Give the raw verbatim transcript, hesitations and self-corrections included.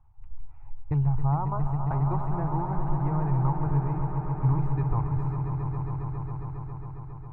En las Bahamas hay dos sinagogas que llevan el nombre de Luis de Torres.